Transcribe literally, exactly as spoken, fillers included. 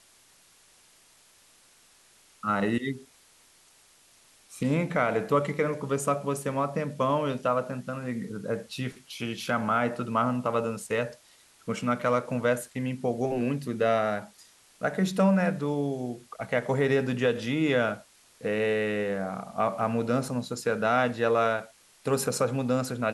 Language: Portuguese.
Aí, sim, cara, eu tô aqui querendo conversar com você há maior tempão. Eu tava tentando lig- eh, te, te chamar e tudo mais, mas não tava dando certo. Continuar aquela conversa que me empolgou muito da, da questão, né, do a, que é a correria do dia a dia, é, a, a mudança na sociedade, ela trouxe essas mudanças na